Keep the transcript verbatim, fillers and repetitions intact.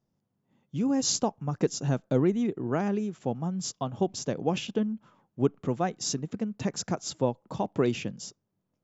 U S stock markets have already rallied for months on hopes that Washington would provide significant tax cuts for corporations